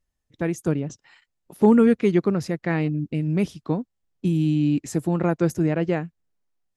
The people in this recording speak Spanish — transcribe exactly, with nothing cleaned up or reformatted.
contar historias. Fue un novio que yo conocí acá en, en México y se fue un rato a estudiar allá